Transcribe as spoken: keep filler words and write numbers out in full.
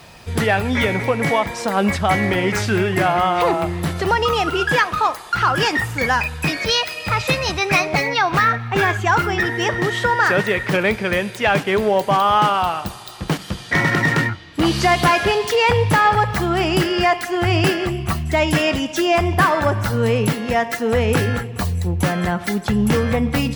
两眼昏花，三餐没吃呀。哼，怎么你脸皮这样厚，讨厌死了。姐姐，他是你的男朋友吗？哎呀，小鬼，你别胡说嘛。小姐，可怜可怜，嫁给我吧。你在白天见到我追呀追，在夜里见到我追呀追，不管那附近有人对